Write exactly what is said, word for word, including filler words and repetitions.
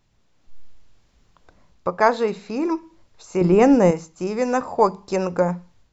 покажи фильм вселенная стивена хоккинга